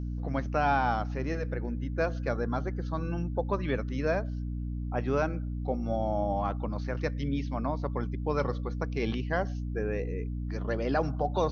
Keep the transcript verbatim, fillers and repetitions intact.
como esta serie de preguntitas que además de que son un poco divertidas, ayudan como a conocerte a ti mismo, ¿no? O sea, por el tipo de respuesta que elijas, te de- que revela un poco